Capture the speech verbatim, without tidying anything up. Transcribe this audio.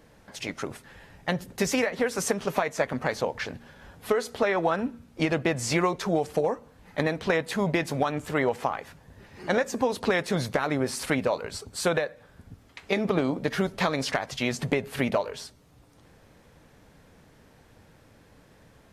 G-proof. And to see that, here's a simplified second price auction. First, player one either bids zero, two, or four, and then player two bids one, three, or five. And let's suppose player two's value is three dollars, so that in blue, the truth-telling strategy is to bid three dollars.